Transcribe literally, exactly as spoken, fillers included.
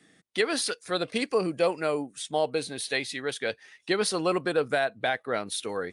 Give us, for the people who don't know small business Stacy Riska, give us a little bit of that background story.